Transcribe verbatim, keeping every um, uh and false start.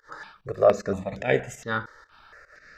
Будь ласка, звертайтеся.